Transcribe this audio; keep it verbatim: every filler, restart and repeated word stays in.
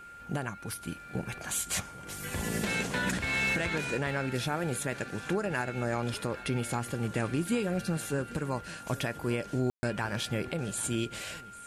da napusti umetnost. Pregled najnovih dešavanja iz sveta kulture naravno je ono što čini sastavni deo vizije i ono što nas prvo očekuje u današnjoj emisiji.